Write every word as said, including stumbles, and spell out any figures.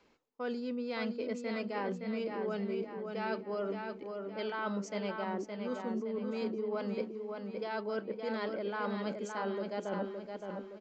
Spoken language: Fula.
hol yimiyanke e Sénégal meeɗi wonde jagorɗo e laamu Sénégal Youssou Ndour meeɗi wonde jagorɗo pinal e laamu Macky Sall gadano